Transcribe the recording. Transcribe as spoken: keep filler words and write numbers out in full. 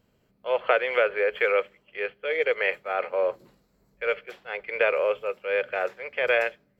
آخرین وضعیت ترافیکی استایر محورها ترافیک سنگین در آزادراه قزوین کرج